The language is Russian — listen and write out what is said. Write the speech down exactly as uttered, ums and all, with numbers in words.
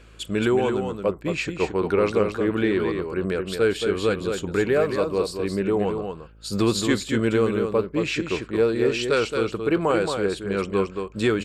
с миллионами, миллионами подписчиков, подписчиков, вот гражданка Ивлеева, например, вставив себе в задницу бриллиант за двадцать три миллиона, с двадцатью пятью миллионами подписчиков, я, я считаю, что это прямая связь между девочкой